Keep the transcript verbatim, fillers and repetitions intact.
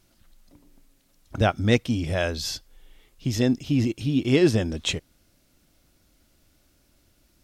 that Mickey has, he's in, he's, he is in the chair.